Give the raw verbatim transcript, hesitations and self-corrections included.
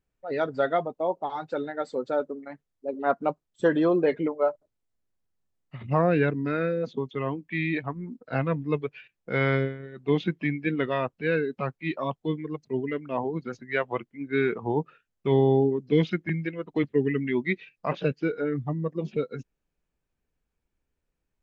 हाँ यार, जगह बताओ कहाँ चलने का सोचा है तुमने। लाइक मैं अपना शेड्यूल देख लूंगा। हाँ यार, मैं सोच रहा हूँ कि हम है ना मतलब अ, दो से तीन दिन लगा आते हैं, ताकि आपको मतलब प्रॉब्लम ना हो, जैसे कि आप वर्किंग हो। तो दो से तीन दिन में तो कोई प्रॉब्लम नहीं होगी। आप सच अ, हम मतलब